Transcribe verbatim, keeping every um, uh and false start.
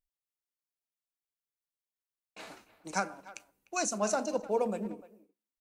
你看，为什么像这个婆罗门女，